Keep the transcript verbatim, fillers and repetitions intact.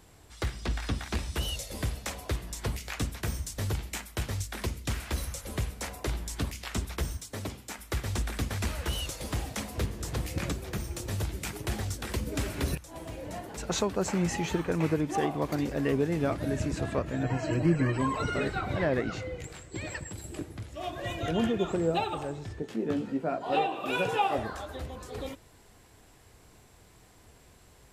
الشوط الثاني سيشارك المدرب سعيد وطني اللعبة ليلى التي سوف تعطي نفس جديد للهجوم الطريق العرائشي. ومنذ دخولها أزعجت كثيرا دفاع فريق نجاح الحظ.